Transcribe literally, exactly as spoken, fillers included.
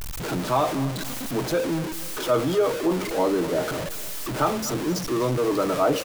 Kantaten, Motetten, Klavier- und Orgelwerke. Bekannt sind insbesondere seine reichen